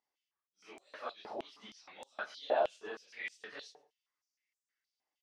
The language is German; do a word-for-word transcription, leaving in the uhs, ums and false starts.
So etwas betrifft die Samoa Tierärzte Vertretungstests.